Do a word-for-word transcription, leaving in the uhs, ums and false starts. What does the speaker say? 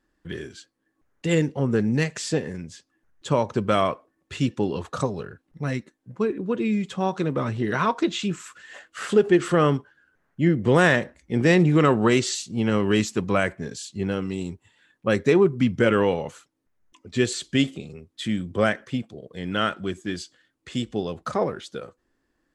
it is. Then on the next sentence, talked about people of color. Like, what, what are you talking about here? How could she f- flip it from you black and then you're going to erase, you know, erase the blackness? You know what I mean? Like, they would be better off just speaking to black people and not with this people of color stuff.